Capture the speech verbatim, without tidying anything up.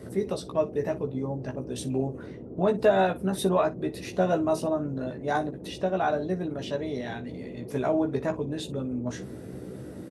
في تاسكات بتاخد يوم، تاخد اسبوع، وانت في نفس الوقت بتشتغل مثلا، يعني بتشتغل على الليفل مشاريع، يعني في الاول بتاخد نسبة من المشروع